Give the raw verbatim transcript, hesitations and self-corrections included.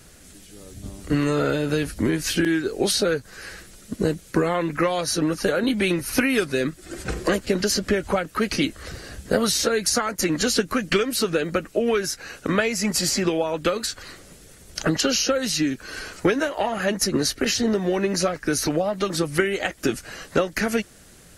No, they've moved through also that brown grass, and with there only being three of them, they can disappear quite quickly. That was so exciting. Just a quick glimpse of them, but always amazing to see the wild dogs. And just shows you, when they are hunting, especially in the mornings like this, the wild dogs are very active. They'll cover